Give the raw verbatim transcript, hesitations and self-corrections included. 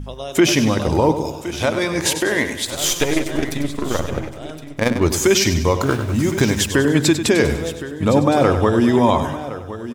Fishing like a local, having an experience that stays with you forever. And with Fishing Booker, you can experience it too, no matter where you are.